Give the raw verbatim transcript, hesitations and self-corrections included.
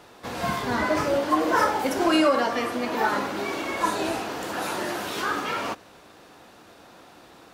हाँ। इसको वही हो रहा था इसमें के बाद।